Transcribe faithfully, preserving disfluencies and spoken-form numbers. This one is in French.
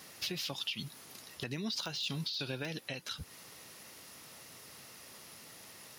Fait fortuit, la démonstration se révèle être